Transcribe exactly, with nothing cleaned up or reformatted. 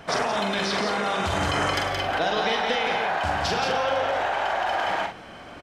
On this ground, that'll get there. Joe